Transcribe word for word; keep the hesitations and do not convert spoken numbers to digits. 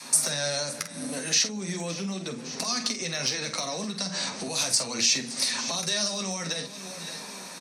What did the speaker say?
شو هیوادونو د پاکې انرژۍ د کارولو ته وهڅول شي. د یادولو وړ دی